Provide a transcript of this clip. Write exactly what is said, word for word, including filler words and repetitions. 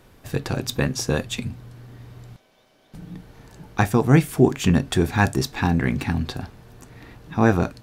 effort I'd spent searching. I felt very fortunate to have had this panda encounter. However,